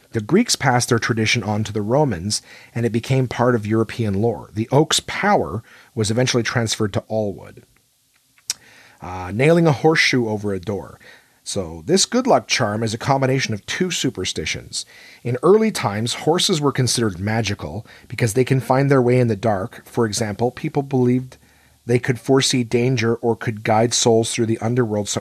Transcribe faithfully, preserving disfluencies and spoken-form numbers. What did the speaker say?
The Greeks passed their tradition on to the Romans, and it became part of European lore. The oak's power was eventually transferred to all wood. Uh, nailing a horseshoe over a door. So this good luck charm is a combination of two superstitions. In early times, horses were considered magical because they can find their way in the dark. For example, people believed they could foresee danger or could guide souls through the underworld